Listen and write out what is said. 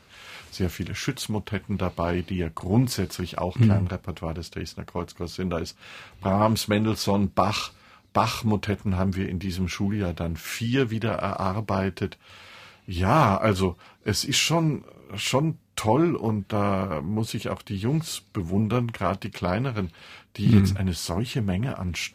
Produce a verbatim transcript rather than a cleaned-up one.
sehr viele Schützmotetten dabei, die ja grundsätzlich auch mhm. Kernrepertoire des Dresdner Kreuzchors sind. Da ist Brahms, Mendelssohn, Bach. Bach-Motetten haben wir in diesem Schuljahr dann vier wieder erarbeitet. Ja, also es ist schon schon toll und da muss ich auch die Jungs bewundern, gerade die kleineren, die mhm. jetzt eine solche Menge an